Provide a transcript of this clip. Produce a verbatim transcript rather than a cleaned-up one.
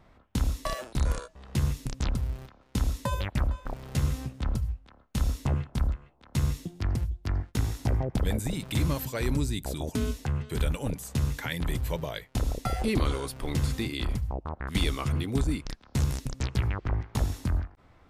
Wenn Sie GEMA-freie Musik suchen, führt an uns kein Weg vorbei. gemalos punkt de. Wir machen die Musik.